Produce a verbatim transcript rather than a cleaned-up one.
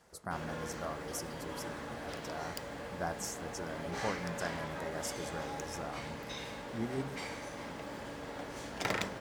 prominent as developing scenes we've seen, and uh, that's that's an important dynamic, I guess, because Rey is um, you,